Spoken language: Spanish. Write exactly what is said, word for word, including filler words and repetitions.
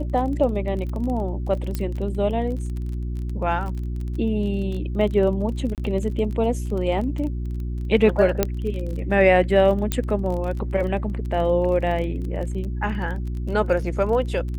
tanto, me gané como cuatrocientos dólares Wow. y me ayudó mucho porque en ese tiempo era estudiante y recuerdo que me había ayudado mucho como a comprar una computadora y así. Ajá. No, pero sí fue mucho.